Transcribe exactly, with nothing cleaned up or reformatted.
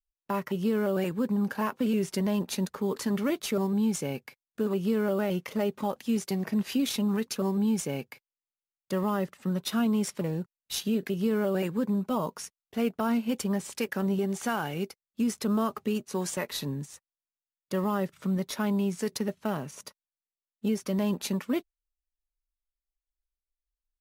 Bak euro a wooden clapper used in ancient court and ritual music. Bu euro a clay pot used in Confucian ritual music. Derived from the Chinese fu, shuk euro a wooden box, played by hitting a stick on the inside, used to mark beats or sections. Derived from the Chinese zu to the first. Used in ancient ritual